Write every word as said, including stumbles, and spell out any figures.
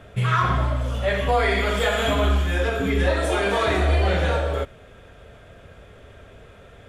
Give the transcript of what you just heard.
E poi non si hanno oggi della guida e poi poi